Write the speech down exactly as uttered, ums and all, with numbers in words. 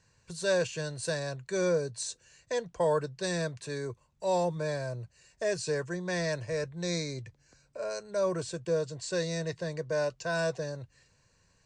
possessions and goods, and parted them to all men, as every man had need. Uh, notice it doesn't say anything about tithing